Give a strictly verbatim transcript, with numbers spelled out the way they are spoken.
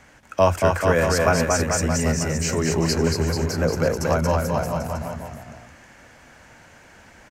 After a career spanning sixteen years, I'm sure you're also looking for a little bit of time off.